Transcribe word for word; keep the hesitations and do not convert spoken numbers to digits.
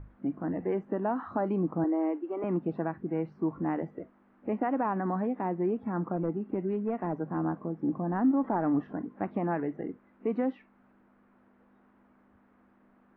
میکنه، به اصطلاح خالی میکنه، دیگه نمیکشه وقتی بهش سوخت نرسه. بهتره برنامه‌های غذایی کم کالری که روی یه غذا تمرکز میکنن رو فراموش کنید و کنار بذارید. به جاش